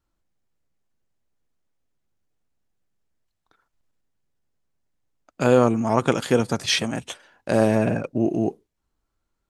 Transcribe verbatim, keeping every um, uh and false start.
ايوه، المعركة الأخيرة بتاعت الشمال. آه و... و...